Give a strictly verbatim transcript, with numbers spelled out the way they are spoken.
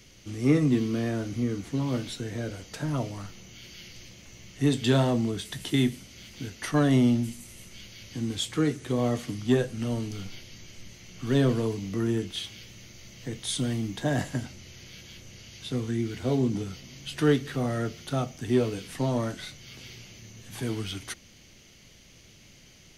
The Indian man here in Florence, they had a tower. His job was to keep the train and the streetcar from getting on the railroad bridge at the same time. So he would hold the streetcar up top of the hill at Florence if there was a